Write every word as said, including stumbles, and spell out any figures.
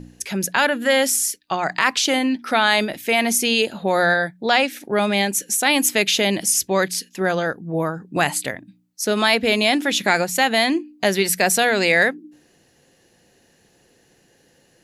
Comes out of this are action, crime, fantasy, horror, life, romance, science fiction, sports, thriller, war, western. So in my opinion, for Chicago seven, as we discussed earlier,